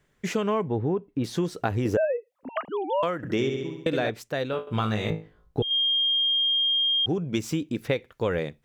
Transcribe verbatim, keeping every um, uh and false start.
পলিউশ্যনৰ বহুত ইছ্যুজ আহি যায় মানুহৰ ডে টু ডে লাইফষ্টাইলত মানে বহুত বেছি ইফেক্ট কৰে